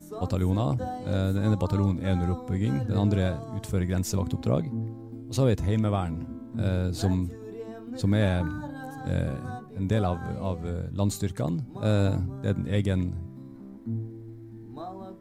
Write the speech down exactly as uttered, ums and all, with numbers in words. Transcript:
bataljoner. Den ene bataljonen er under oppbygging, den andre utfører grensevaktoppdrag. Og så har vi et heimevern eh, som, som er eh, en del av, av landstyrkene. Eh, det er en egen